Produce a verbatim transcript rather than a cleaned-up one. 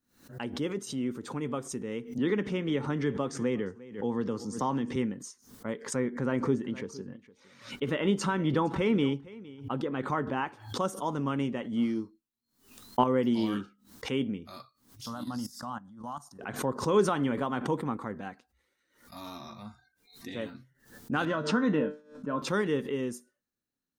I give it to you for twenty bucks today. You're going to pay me one hundred bucks later over those installment payments, right? Because I, because I include the interest in it. If at any time you don't pay me, I'll get my card back plus all the money that you already paid me. So that money's gone. You lost it. I foreclosed on you. I got my Pokemon card back. Uh, damn. Okay. Now the alternative, the alternative is